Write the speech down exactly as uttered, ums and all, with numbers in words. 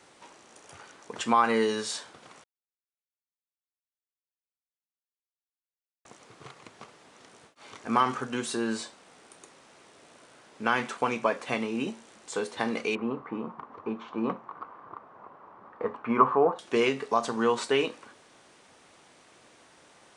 which mine is and mine produces nine twenty by ten eighty, so it's ten eighty p H D. It's beautiful, it's big, lots of real estate.